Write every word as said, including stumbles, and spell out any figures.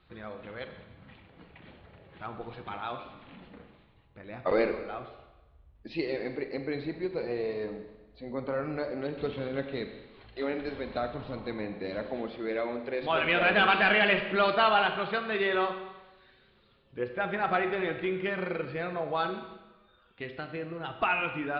Tenía algo que ver. Estaban un poco separados. Peleas por todos lados. Sí, en, en principio eh, se encontraron en una, en una situación en la que iban en desventaja constantemente. Era como si hubiera un tres... Madre mía, otra vez en la parte de arriba le explotaba la explosión de hielo. Distancia en Aparicio y el Tinker, Xenon One, que está haciendo una partida.